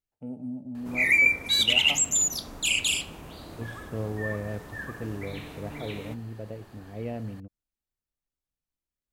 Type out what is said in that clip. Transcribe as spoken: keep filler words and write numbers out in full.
م- م- ممارسة السباحة. بص، هو قصة السباحة والعوم دي بدأت معايا من